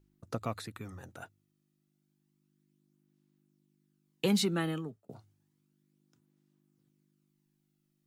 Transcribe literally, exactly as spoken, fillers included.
kaksikymmentä. Ensimmäinen luku.